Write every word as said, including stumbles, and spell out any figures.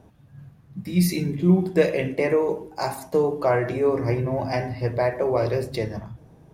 These include the Enterophthorhyncho, rhino, and hepatovirus genera.